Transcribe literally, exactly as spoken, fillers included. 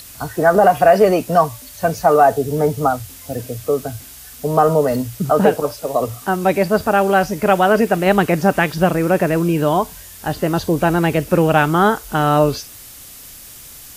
al final de la frase dic, no, s'han salvat, i dic menys mal, perquè, escolta, un mal moment, el té qualsevol. Amb aquestes paraules creuades i també amb aquests atacs de riure que Déu-n'hi-do estem escoltant en aquest programa, els